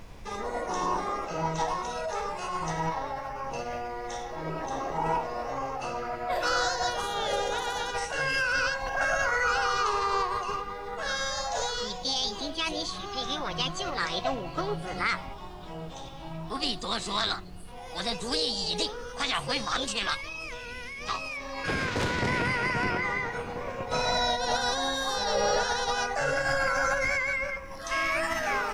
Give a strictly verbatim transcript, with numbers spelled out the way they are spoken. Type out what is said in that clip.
舅老爷的五公子了，不必多说了，我的主意已定，快点回房去了。走。